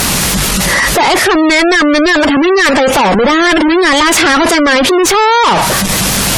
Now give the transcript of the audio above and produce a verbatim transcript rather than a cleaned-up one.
แต่ไอ้คำแนะนำนั้นน่ะมันทำให้งานไปต่อไม่ได้มันทำให้งานล่าช้าเข้าใจไหมพี่ไม่ชอบ